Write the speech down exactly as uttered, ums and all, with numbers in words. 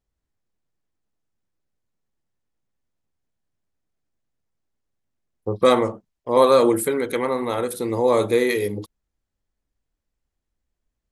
أنا فاهمك. اه لا، والفيلم كمان انا عرفت ان هو جاي